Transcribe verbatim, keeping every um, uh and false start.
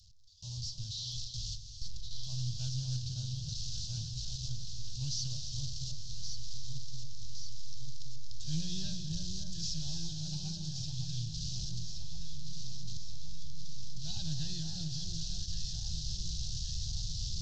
خلاص ماشي. انا متعزم لك كده. بص بقى بص بقى بص بقى ايه هي اسم اول على حسب الكتاب. لا انا جاي بقى